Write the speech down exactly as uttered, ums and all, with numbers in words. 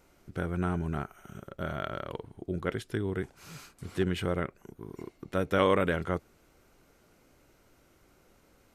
päivän aamuna ää, Unkarista juuri Timisoaran tai, tai Oradian kautta